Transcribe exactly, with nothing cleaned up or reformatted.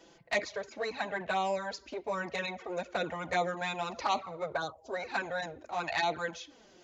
extra three hundred dollars people are getting from the federal government on top of about three hundred dollars on average